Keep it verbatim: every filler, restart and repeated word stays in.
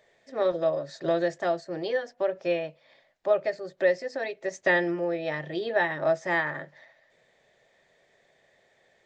mismos los los de Estados Unidos, porque porque sus precios ahorita están muy arriba, o sea